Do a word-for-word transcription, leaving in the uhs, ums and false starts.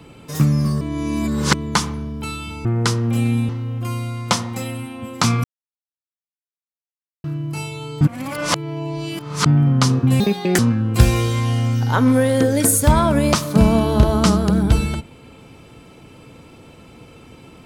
I'm really sorry for